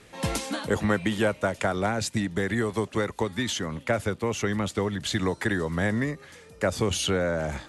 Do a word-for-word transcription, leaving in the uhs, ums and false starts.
Έχουμε μπει για τα καλά στην περίοδο του air condition. Κάθε τόσο είμαστε όλοι ψιλοκρυωμένοι, καθώς ε,